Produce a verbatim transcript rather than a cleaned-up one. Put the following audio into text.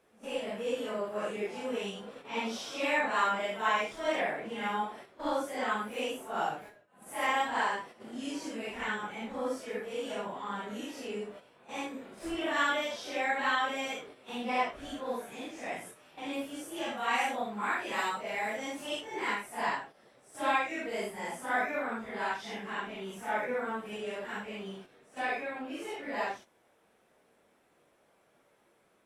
take a video of what you're doing and share about it via Twitter, you know, post it on Facebook, set up a YouTube account and post your video on YouTube and tweet about it, share about it, and get people's interest. And if you see a viable market out there, then take the next step. Start your business, start your own production company, start your own video company, start your own music production